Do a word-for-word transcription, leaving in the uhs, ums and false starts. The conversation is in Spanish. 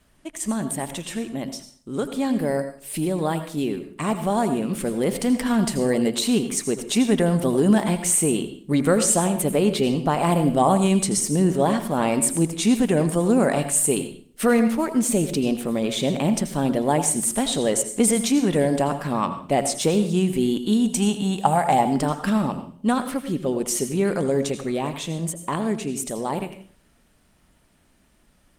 Six months after treatment, look younger, feel like you. Add volume for lift and contour in the cheeks with Juvederm Voluma X C. Reverse signs of aging by adding volume to smooth laugh lines with Juvederm Volure X C. For important safety information and to find a licensed specialist, visit Juvederm dot com. That's J U V E D E R M dot com. Not for people with severe allergic reactions, allergies to light...